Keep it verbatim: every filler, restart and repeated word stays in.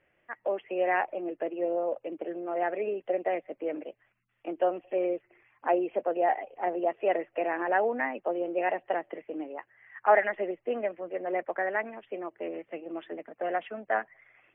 o si era en el periodo entre el uno de abril y el treinta de septiembre. Entonces, ahí se podía había cierres que eran a la una y podían llegar hasta las tres y media. Ahora no se distingue en función de la época del año, sino que seguimos el decreto de la Xunta